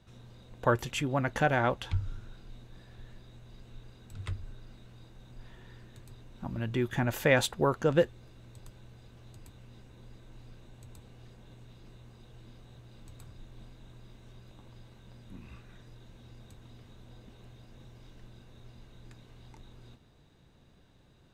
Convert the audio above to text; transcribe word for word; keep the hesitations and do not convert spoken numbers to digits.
part that you want to cut out. I'm going to do kind of fast work of it.